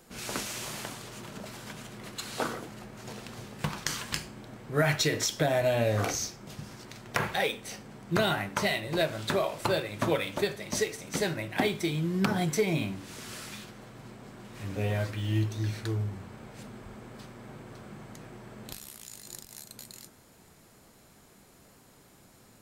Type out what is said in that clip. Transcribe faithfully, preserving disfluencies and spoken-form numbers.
Ratchet spanners. eight, nine, ten, eleven, twelve, thirteen, fourteen, fifteen, sixteen, seventeen, eighteen, nineteen. And they are beautiful.